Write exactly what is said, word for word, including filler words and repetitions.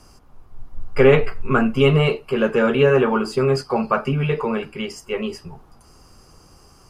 Craig mantiene que la teoría de la evolución es compatible con el cristianismo.